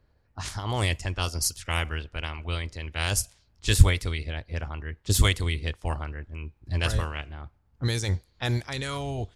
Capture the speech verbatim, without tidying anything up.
I'm only at ten thousand subscribers, but I'm willing to invest. Just wait till we hit hit one hundred. Just wait till we hit four hundred, and and that's right. where we're at now. Amazing. And I know